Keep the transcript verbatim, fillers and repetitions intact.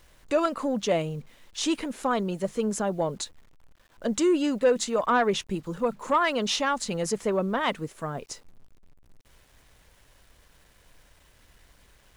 Go and call Jane. She can find me the things I want. And do you go to your Irish people who are crying and shouting as if they were mad with fright.